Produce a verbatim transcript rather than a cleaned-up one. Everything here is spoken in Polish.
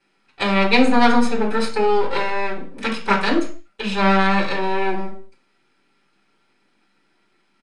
Więc znalazłam sobie po prostu taki patent, że